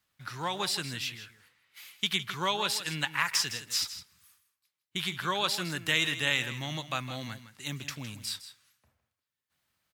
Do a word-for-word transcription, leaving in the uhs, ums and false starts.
grow us in this year. He could grow us in the accidents. He could grow us in the day-to-day, the moment by moment, the in-betweens.